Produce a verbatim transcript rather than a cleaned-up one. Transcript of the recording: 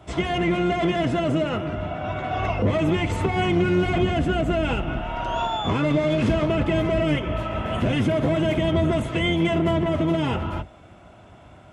Toshkent gullab yashasin. O'zbekiston gullab yashasin. Ana Bobur Shoh mahkam bo'ling. Dilshod Hoji akamizni Stinger nomloti bilan